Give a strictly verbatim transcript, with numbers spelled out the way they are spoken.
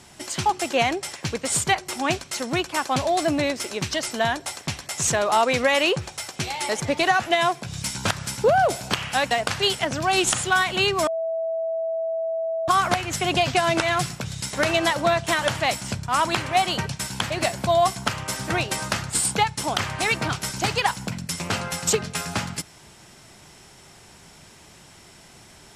Top again with the step point to recap on all the moves that you've just learnt. So are we ready? Yeah. Let's pick it up now. Woo! Okay, feet has raised slightly. Heart rate is going to get going now. Bring in that workout effect. Are we ready? Here we go. Four, three, step point. Here it comes. Take it up. Two.